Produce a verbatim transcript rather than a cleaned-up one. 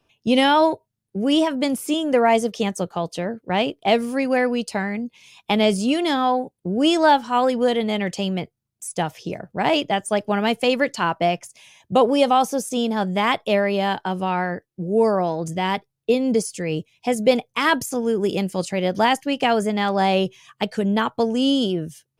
You know, we have been seeing the rise of cancel culture, right? Everywhere we turn. And as you know, we love Hollywood and entertainment stuff here, right? That's like one of my favorite topics. But we have also seen how that area of our world, that industry, has been absolutely infiltrated. Last week I was in L A. I could not believe